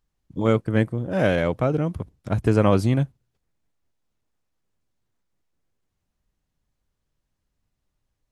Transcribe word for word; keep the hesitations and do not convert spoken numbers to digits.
Ou é o que vem com. É, é o padrão, pô. Artesanalzinho, né?